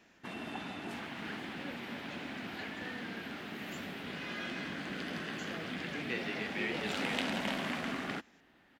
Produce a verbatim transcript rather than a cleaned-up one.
I think that they get very